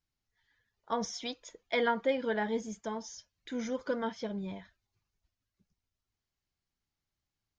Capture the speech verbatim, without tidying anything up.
Ensuite, elle intègre la Résistance, toujours comme infirmière.